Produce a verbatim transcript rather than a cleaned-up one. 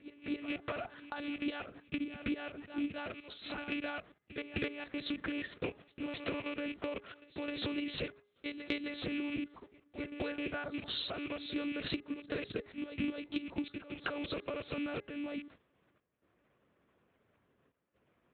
para aliviar y darnos sanidad. Ve a Jesucristo, nuestro Redentor. Por eso dice, Él, él es el único que puede darnos salvación. Versículo trece. No hay, no hay quien juzgue tu causa para sanarte, no hay